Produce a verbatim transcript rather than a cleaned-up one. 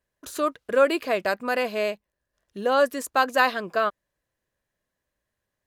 सूट ready खेळटात मरे हे. लज दिसपाक जाय हांकां.